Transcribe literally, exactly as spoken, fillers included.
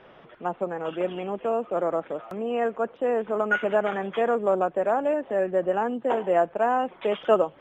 Más o menos diez minutos horrorosos. A mí el coche solo me quedaron enteros los laterales, el de delante, el de atrás, que es todo.